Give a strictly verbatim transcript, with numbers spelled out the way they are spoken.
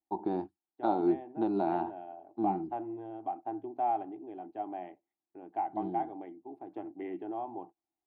OK. Cho Ừ, nên á nên nên là là bản ừm, thân, ơ, bản thân chúng ta là những người làm cha mẹ, rồi cả con cái ừm, của mình cũng phải chuẩn bị cho nó một